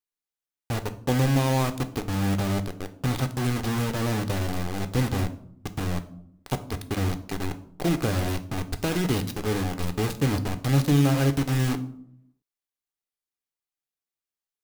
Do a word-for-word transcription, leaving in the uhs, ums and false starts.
このままちょっと重要だなとか、この作品重要だなみたいなのをどんどんカットしてるんですけど、今回はね、ふたりで喋るので、どうしてもその話の流れ的に